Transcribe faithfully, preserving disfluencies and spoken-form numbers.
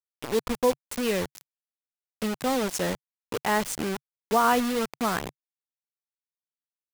It would provoke tears. In Gulliver, he asks you why you are crying.